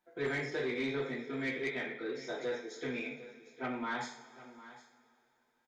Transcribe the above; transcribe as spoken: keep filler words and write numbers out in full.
prevents the release of inflammatory chemicals such as histamine from mast